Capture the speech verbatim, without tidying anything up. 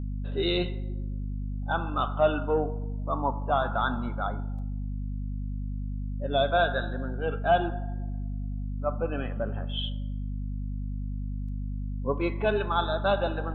إيه؟ أما قلبه فمبتعد عني بعيد. العبادة اللي من غير قلب ربنا ما يقبلهاش. وبيتكلم على العبادة اللي من